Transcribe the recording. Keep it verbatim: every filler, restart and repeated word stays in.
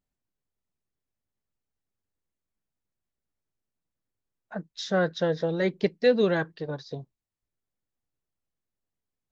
अच्छा अच्छा अच्छा, लाइक कितने दूर है आपके घर से?